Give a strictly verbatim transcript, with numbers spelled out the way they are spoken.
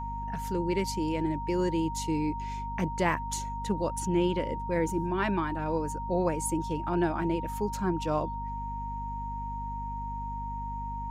a fluidity and an ability to adapt to what's needed. Whereas in my mind, I was always thinking, oh no, I need a full-time job.